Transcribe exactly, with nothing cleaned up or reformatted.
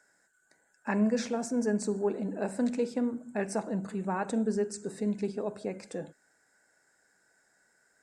Angeschlossen sind sowohl in öffentlichem als auch in privatem Besitz befindliche Objekte.